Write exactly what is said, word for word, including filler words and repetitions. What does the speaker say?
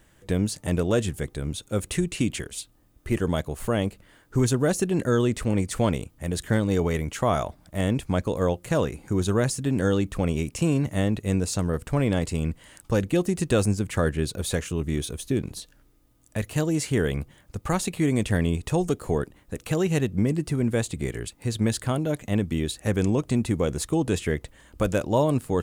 victims and alleged victims of two teachers, Peter Michael Frank, who was arrested in early twenty twenty and is currently awaiting trial, and Michael Earl Kelly, who was arrested in early twenty eighteen and, in the summer of twenty nineteen, pled guilty to dozens of charges of sexual abuse of students. At Kelly's hearing, the prosecuting attorney told the court that Kelly had admitted to investigators his misconduct and abuse had been looked into by the school district, but that law enforcement